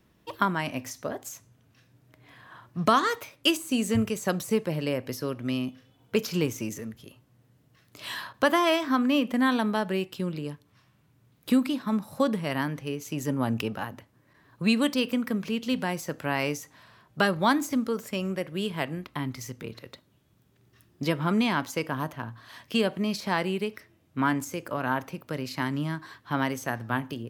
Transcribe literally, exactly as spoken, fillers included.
are my experts. बात इस season के सबसे पहले एपिसोड में पिछले सीज़न की। पता है हमने इतना लंबा ब्रेक क्यों लिया? क्योंकि हम खुद हैरान थे सीज़न वन के बाद. We were taken completely by surprise by one simple thing that we hadn't anticipated. जब हमने आपसे कहा था कि अपने शारीरिक, मानसिक और आर्थिक परेशानियां हमारे साथ बांटिए,